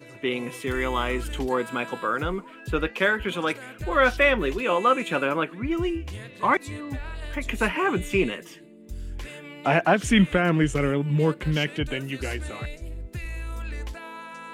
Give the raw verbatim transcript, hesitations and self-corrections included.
being serialized towards Michael Burnham. So the characters are like, we're a family, we all love each other. I'm like, really? Are you? Because I haven't seen it. I, I've seen families that are more connected than you guys are.